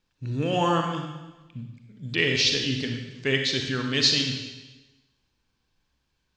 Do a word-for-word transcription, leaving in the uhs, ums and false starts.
warm dish that you can fix if you're missing